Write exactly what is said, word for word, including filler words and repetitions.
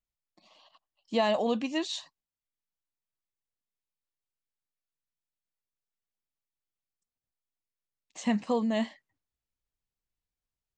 Yani olabilir. Temple ne?